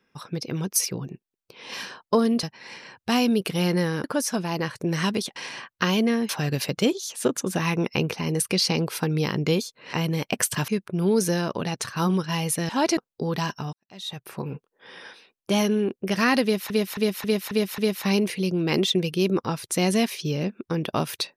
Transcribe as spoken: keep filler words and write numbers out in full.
auch mit Emotionen. Und bei Migräne kurz vor Weihnachten habe ich eine Folge für dich, sozusagen ein kleines Geschenk von mir an dich, eine extra Hypnose oder Traumreise heute oder auch Erschöpfung. Denn gerade wir, wir, wir, wir, wir, wir feinfühligen Menschen, wir geben oft sehr, sehr viel und oft